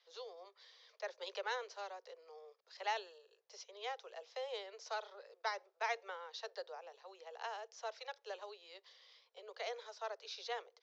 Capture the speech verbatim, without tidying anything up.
زوم. بتعرف ما هي كمان صارت إنه خلال التسعينيات والألفين صار بعد بعد ما شددوا على الهوية هالقد صار في نقد للهوية إنه كأنها صارت إشي جامد.